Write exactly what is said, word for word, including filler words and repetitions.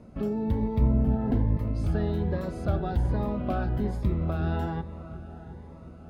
Tu, sem da salvação participar.